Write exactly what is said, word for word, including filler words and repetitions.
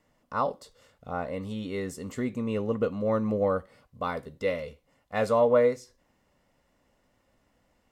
out, uh, and he is intriguing me a little bit more and more by the day. As always,